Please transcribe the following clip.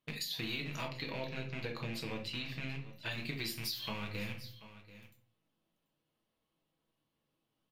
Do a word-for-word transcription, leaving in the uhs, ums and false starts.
ist für jeden Abgeordneten der Konservativen eine Gewissensfrage.